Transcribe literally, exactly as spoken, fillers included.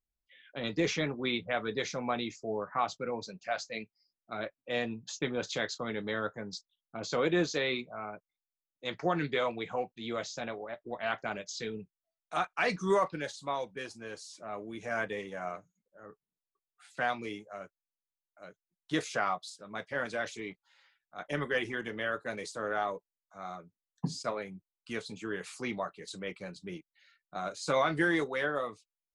In addition, we have additional money for hospitals and testing uh, and stimulus checks going to Americans. Uh, so it is a uh, important bill, and we hope the U S Senate will, will act on it soon. I, I grew up in a small business. Uh, we had a, uh, a family uh, uh, gift shops. Uh, my parents actually uh, immigrated here to America, and they started out uh, selling gifts and jewelry at flea markets, so make ends meet. Uh, so I'm very aware of